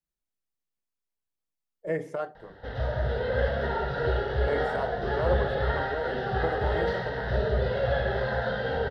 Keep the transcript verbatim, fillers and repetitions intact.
Exacto, exacto, claro, pues si no, no puedes. Pero con eso, como